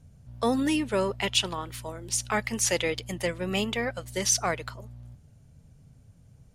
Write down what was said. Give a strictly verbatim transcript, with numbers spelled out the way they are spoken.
Only row echelon forms are considered in the remainder of this article.